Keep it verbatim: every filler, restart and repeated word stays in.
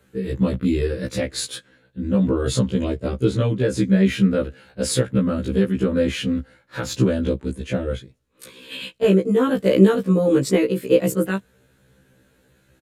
It might be a, a text number or something like that. There's no designation that a certain amount of every donation has to end up with the charity. Um, not at the not at the moment. Now, if I suppose that.